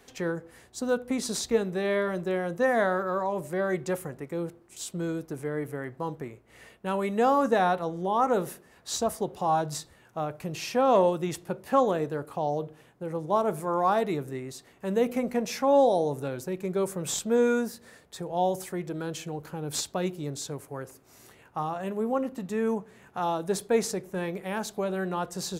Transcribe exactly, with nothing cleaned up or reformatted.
So that piece of skin there and there and there are all very different. They go smooth to very, very bumpy. Now we know that a lot of cephalopods uh, can show these papillae, they're called. There's a lot of variety of these, and they can control all of those. They can go from smooth to all three-dimensional, kind of spiky and so forth. Uh, and we wanted to do uh, this basic thing, ask whether or not this is